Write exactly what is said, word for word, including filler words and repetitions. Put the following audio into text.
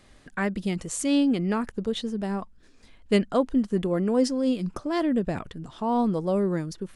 I began to sing and knock the bushes about, then opened the door noisily and clattered about in the hall and the lower rooms before